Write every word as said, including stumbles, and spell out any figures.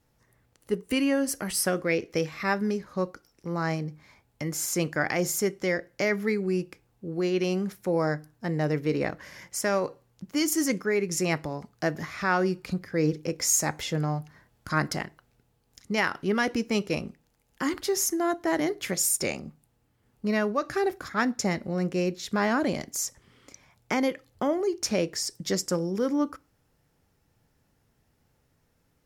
The videos are so great. They have me hook, line, and sinker. I sit there every week waiting for another video. So this is a great example of how you can create exceptional content. Now, you might be thinking, I'm just not that interesting. You know, what kind of content will engage my audience? And it only takes just a little